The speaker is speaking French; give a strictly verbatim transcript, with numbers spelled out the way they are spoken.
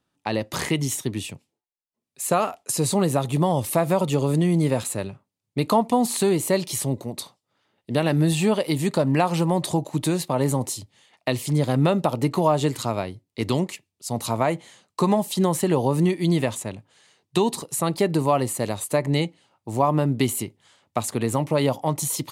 à la prédistribution. Ça, ce sont les arguments en faveur du revenu universel. Mais qu'en pensent ceux et celles qui sont contre ? Eh bien, la mesure est vue comme largement trop coûteuse par les antis. Elle finirait même par décourager le travail. Et donc, sans travail, comment financer le revenu universel ? D'autres s'inquiètent de voir les salaires stagner, voire même baisser, parce que les employeurs anticipent